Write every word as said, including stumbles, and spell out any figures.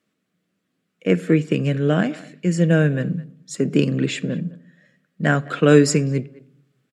"Everything in life is an omen," said the Englishman, now closing the